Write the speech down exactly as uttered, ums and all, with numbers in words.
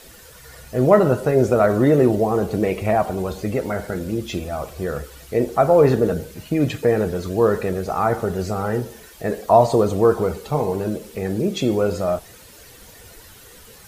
And one of the things that I really wanted to make happen was to get my friend Michi out here. And I've always been a huge fan of his work and his eye for design, and also his work with tone. And, and Michi was uh,